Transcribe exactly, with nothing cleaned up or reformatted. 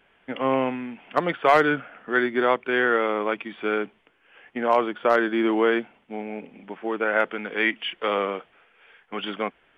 Um, I'm excited, ready to get out there. Uh, like you said, you know, I was excited either way when before that happened to H. Uh, it was just going to